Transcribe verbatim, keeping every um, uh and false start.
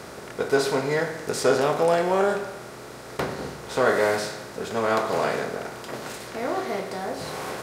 But this one here, that says alkaline water, sorry guys, there's no alkaline in that. Arrowhead does.